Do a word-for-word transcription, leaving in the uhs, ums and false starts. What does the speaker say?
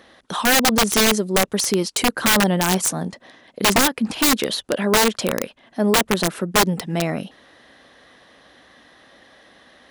The horrible disease of leprosy is too common in Iceland. It is not contagious, but hereditary, and lepers are forbidden to marry.